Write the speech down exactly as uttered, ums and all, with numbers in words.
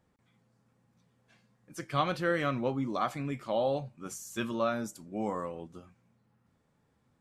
It's a commentary on what we laughingly call the civilized world.